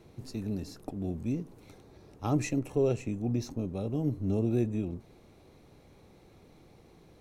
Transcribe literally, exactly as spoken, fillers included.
წიგნის კლუბი ამ შემთხვევაში იგულისხმება, რომ ნორვეგიულ